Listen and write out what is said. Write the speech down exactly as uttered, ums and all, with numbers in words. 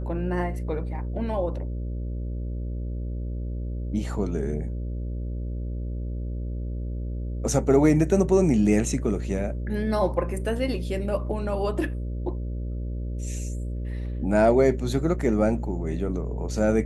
con nada de psicología, uno u otro. Híjole. O sea, pero güey, neta no puedo ni leer psicología. No, porque estás eligiendo uno u otro. Nah, güey, pues yo creo que el banco, güey, yo lo, o sea, de